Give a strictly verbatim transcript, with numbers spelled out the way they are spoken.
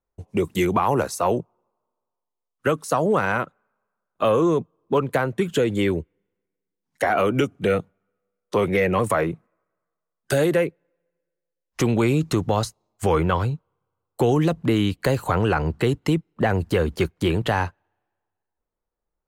được dự báo là xấu. Rất xấu ạ. À. Ở Balkan tuyết rơi nhiều. Cả ở Đức nữa. Tôi nghe nói vậy. Thế đấy. Trung úy Dubos vội nói, cố lấp đi cái khoảng lặng kế tiếp đang chờ chực diễn ra.